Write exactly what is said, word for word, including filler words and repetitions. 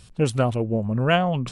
There's not a woman around.